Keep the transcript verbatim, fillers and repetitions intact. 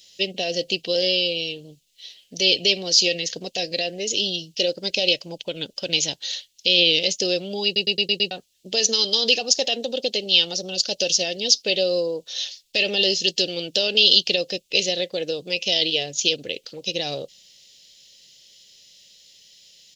experimentado ese tipo de, de, de emociones como tan grandes y creo que me quedaría como con, con esa. Eh, estuve muy, pues no, no digamos que tanto porque tenía más o menos catorce años, pero, pero me lo disfruté un montón y, y creo que ese recuerdo me quedaría siempre como que grabado.